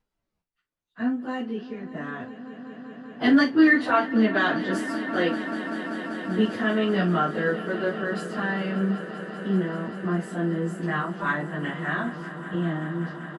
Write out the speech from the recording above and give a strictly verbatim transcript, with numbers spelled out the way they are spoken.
I'm glad to hear that. And like we were talking about just like becoming a mother for the first time, you know, my son is now five and a half, and